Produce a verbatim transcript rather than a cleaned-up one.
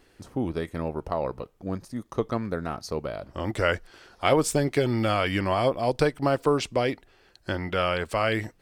Ooh, they can overpower, but once you cook them, they're not so bad. Okay. I was thinking, uh, you know, I'll, I'll take my first bite, and uh, if I